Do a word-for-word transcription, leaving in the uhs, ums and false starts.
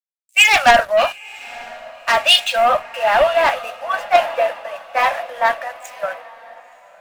Sin embargo, ha dicho que ahora le gusta interpretar la canción.